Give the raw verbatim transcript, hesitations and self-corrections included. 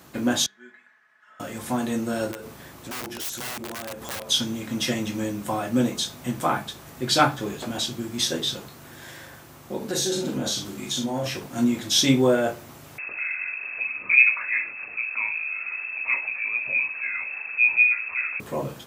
in Mesa Boogie, uh, you'll find in there that they're all just three wire pots and you can change them in five minutes. In fact, exactly as Mesa Boogie say so. Well, this isn't a Mesa Boogie, it's a Marshall, and you can see where the product.